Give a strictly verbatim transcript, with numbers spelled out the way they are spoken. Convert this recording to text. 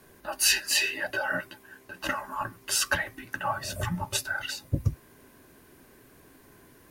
Not since he had heard the drone-armed scraping noise from upstairs.